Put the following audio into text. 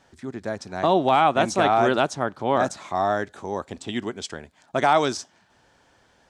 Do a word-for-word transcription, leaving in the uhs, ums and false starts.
If you were to die tonight. Oh, wow. That's like, God, that's hardcore. That's hardcore. Continued witness training. Like I was,